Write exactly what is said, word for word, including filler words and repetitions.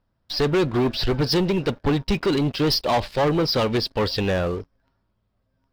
several groups representing the political interests of former service personnel.